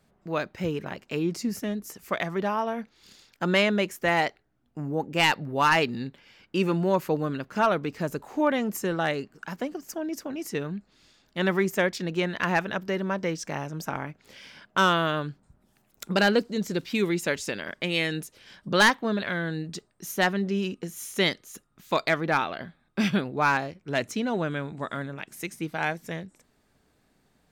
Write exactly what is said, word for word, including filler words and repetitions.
what, paid like eighty-two cents for every dollar. A man makes that gap widen even more for women of color because according to like, I think it's twenty twenty-two in the research, and again, I haven't updated my dates, guys, I'm sorry. Um, but I looked into the Pew Research Center, and black women earned seventy cents for every dollar, while Latino women were earning like sixty-five cents.